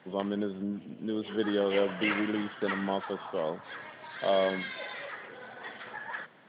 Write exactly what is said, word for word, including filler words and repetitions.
I'm in his newest video that'll be released in a month or so. Um,